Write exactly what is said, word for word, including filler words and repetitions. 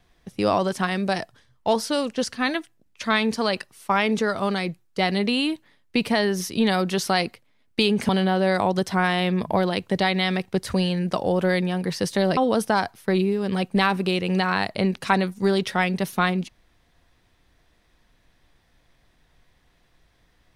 with you all the time, but also just kind of trying to like find your own identity, because, you know, just like being one another all the time, or like the dynamic between the older and younger sister, like how was that for you, and like navigating that and kind of really trying to find